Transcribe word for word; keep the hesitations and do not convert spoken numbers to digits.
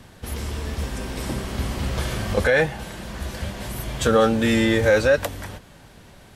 Oke, turn on the headset.